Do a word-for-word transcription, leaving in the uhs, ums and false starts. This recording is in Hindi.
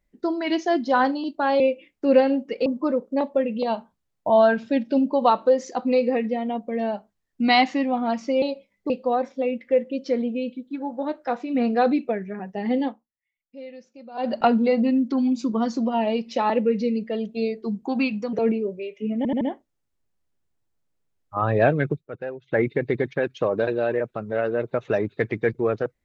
तुम मेरे साथ जा नहीं पाए, तुरंत इनको रुकना पड़ गया और फिर तुमको वापस अपने घर जाना पड़ा। मैं फिर वहां से एक और फ्लाइट करके चली गई क्योंकि वो बहुत काफी महंगा भी पड़ रहा था, है ना। फिर उसके बाद अगले दिन तुम सुबह सुबह आए, चार बजे निकल के, तुमको भी एकदम दौड़ी हो गई थी, है ना है ना। हाँ यार, मेरे को पता है, वो फ्लाइट का टिकट शायद चौदह हजार या पंद्रह हजार का फ्लाइट का टिकट हुआ था।